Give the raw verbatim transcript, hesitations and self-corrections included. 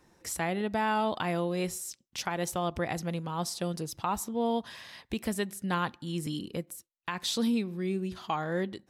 excited about. I always try to celebrate as many milestones as possible because it's not easy. It's actually really hard